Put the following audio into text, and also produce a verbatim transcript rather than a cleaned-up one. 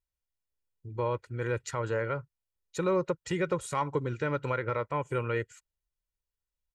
बहुत मेरे लिए अच्छा हो जाएगा। चलो तब ठीक है, तो शाम को मिलते हैं, मैं तुम्हारे घर आता हूँ, फिर हम लोग एक